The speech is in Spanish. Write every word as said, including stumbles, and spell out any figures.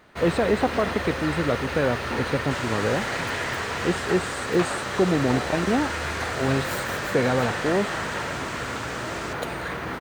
Esa, esa parte que tú dices, la ruta de la experta en primavera, ¿es, es, es como montaña o es pegado a la costa?